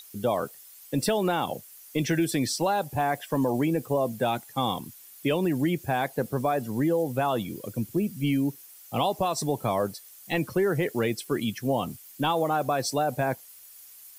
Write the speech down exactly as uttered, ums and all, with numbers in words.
dark. Until now, introducing slab packs from arena club dot com, the only repack that provides real value, a complete view on all possible cards, and clear hit rates for each one. Now when I buy slab pack,